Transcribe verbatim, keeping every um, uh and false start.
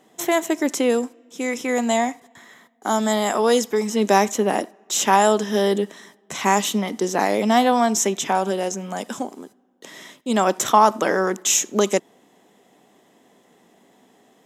fanfic or two here, here and there. Um, and it always brings me back to that childhood, passionate desire. And I don't want to say childhood as in like, oh, I'm a, you know, a toddler or ch- like a